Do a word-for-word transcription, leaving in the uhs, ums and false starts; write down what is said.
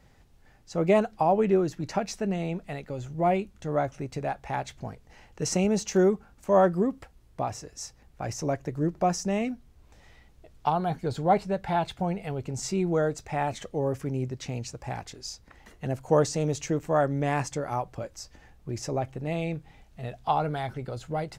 So again, all we do is we touch the name and it goes right directly to that patch point. The same is true for our group buses. If I select the group bus name, it automatically goes right to that patch point and we can see where it's patched or if we need to change the patches. And of course, same is true for our master outputs. We select the name and it automatically goes right to